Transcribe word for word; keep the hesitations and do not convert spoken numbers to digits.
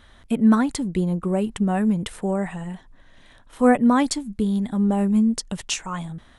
It might have been a great moment for her, for it might have been a moment of triumph.